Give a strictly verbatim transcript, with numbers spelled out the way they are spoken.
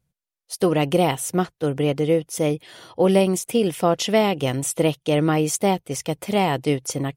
Stora gräsmattor breder ut sig och längs tillfartsvägen sträcker majestätiska träd ut sina